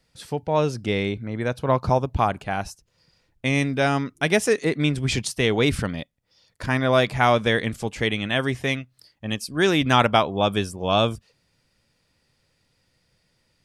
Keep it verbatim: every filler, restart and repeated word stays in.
Football is gay. Maybe that's what I'll call the podcast. And um, I guess it, it means we should stay away from it. Kind of like how they're infiltrating in everything. And it's really not about love is love.